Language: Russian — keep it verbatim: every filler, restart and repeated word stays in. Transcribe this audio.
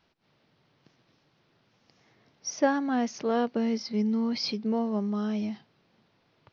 самое слабое звено седьмого мая